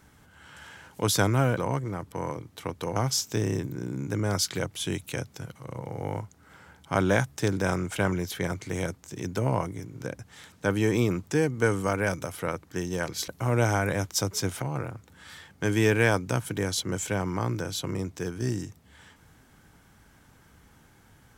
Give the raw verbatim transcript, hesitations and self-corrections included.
Och sen har lagna på trott fast i det mänskliga psyket och har lett till den främlingsfientlighet idag där vi ju inte behöver vara rädda för att bli ihjälslagna. Har det här etsat sig faren. Men vi är rädda för det som är främmande, som inte är vi.